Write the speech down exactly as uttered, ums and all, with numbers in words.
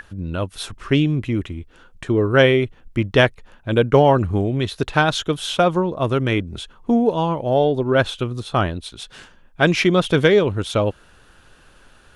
of supreme beauty, to array, bedeck, and adorn whom is the task of several other maidens, who are all the rest of the sciences, and she must avail herself